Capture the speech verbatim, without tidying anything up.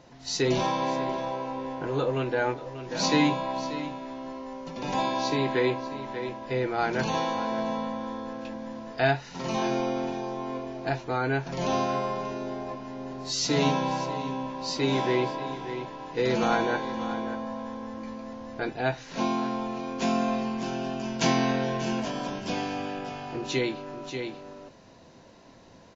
C, and a little run down, C, C, B, A minor, F, F minor, C, C, B, A minor, and F, and G, G.